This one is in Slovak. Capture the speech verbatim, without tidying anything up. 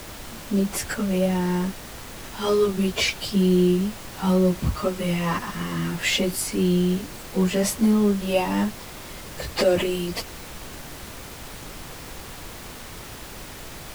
mickovia, holubičky, holubkovia a všetci úžasní ľudia, ktorí